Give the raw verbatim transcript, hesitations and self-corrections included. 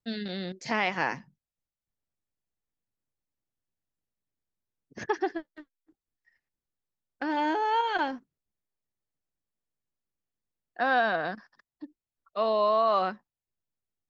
อืมอืมใช่ค่ะเออเออโอ้